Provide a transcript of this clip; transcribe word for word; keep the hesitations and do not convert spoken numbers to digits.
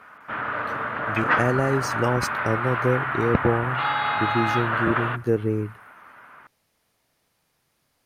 The Allies lost another airborne division during the raid.